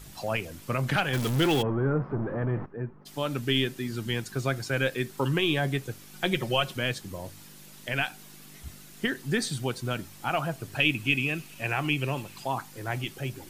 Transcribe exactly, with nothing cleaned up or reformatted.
plan, but I'm kind of in the middle of this, and, and it, it's fun to be at these events because, like I said, it, it for me, I get to I get to watch basketball, and I here this is what's nutty. I don't have to pay to get in, and I'm even on the clock, and I get paid to